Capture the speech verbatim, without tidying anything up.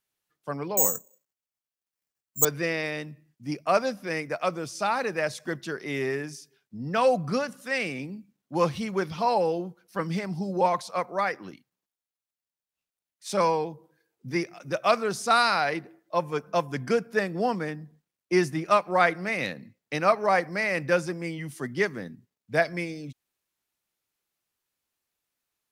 from the Lord. But then the other thing, the other side of that scripture is no good thing will he withhold from him who walks uprightly. So the, the other side of, a, of the good thing woman is the upright man. An upright man doesn't mean you forgiven. That means